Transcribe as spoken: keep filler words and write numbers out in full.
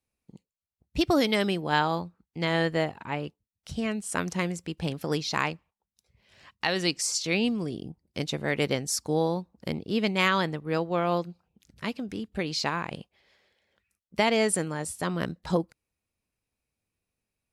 People who know me well know that I can sometimes be painfully shy. I was extremely introverted in school, and even now in the real world, I can be pretty shy. That is, unless someone pokes